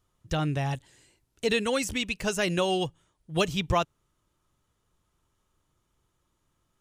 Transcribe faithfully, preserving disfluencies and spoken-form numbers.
done that. It annoys me because I know what he brought